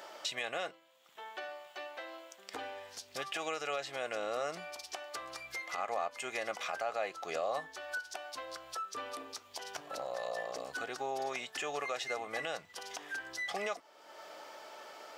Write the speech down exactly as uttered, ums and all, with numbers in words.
치면은 이쪽으로 들어가시면은 바로 앞쪽에는 바다가 있고요. 어, 그리고 이쪽으로 가시다 보면은 풍력